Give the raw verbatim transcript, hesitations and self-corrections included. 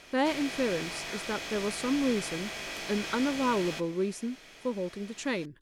Their inference is that there was some reason, an unavowable reason, for halting the train.